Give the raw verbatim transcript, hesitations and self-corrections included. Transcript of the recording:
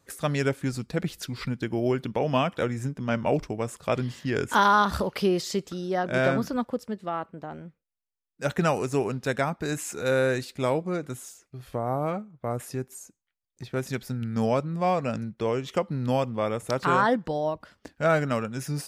extra mir dafür so Teppichzuschnitte geholt im Baumarkt, aber die sind in meinem Auto, was gerade nicht hier ist. Ach, okay, shitty. Ja gut, äh, da musst du noch kurz mit warten dann. Ach genau, so und da gab es, äh, ich glaube, das war, war es jetzt, ich weiß nicht, ob es im Norden war oder in Deutschland, ich glaube im Norden war das. Hatte, Aalborg. Ja genau, dann ist es